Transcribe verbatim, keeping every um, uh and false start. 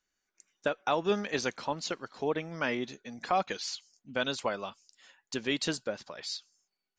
The album is a concert recording made in Caracas, Venezuela, De Vita's birthplace.